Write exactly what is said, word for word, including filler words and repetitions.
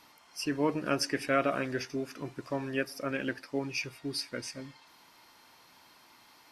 Sie wurden als Gefährder eingestuft und bekommen jetzt eine elektronische Fußfessel.